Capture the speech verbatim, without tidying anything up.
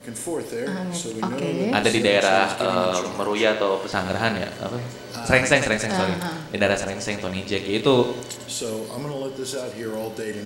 Okay. Ada di daerah uh, Meruya atau Pesanggerahan ya, apa? Serengseng, Serengseng sorry, uh-huh. di daerah Serengseng, Tony Jack itu.